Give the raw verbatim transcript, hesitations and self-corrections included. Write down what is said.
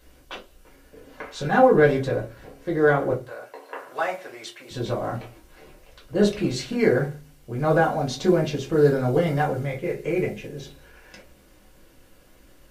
So now we're ready to figure out what the length of these pieces are. This piece here, we know that one's two inches further than the wing. That would make it eight inches.